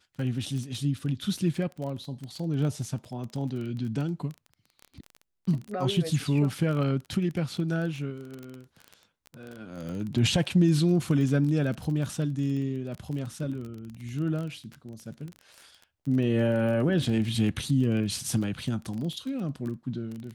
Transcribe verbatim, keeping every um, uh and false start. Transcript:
Enfin, je les, je, il fallait tous les faire pour avoir le cent pour cent. Déjà, ça, ça prend un temps de, de dingue, quoi. Bah Ensuite, oui, il faut sûr. faire euh, tous les personnages euh, euh, de chaque maison. Il faut les amener à la première salle, des, la première salle euh, du jeu, là. Je sais plus comment ça s'appelle. Mais euh, ouais, j'avais, j'avais pris, euh, ça m'avait pris un temps monstrueux hein, pour le coup de, de,